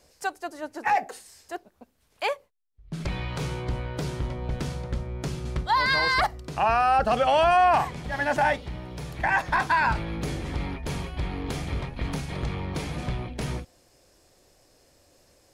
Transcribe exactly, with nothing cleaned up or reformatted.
ちょっとちょっとちょっとちょっと X ちょっとえああ食べおーやめなさい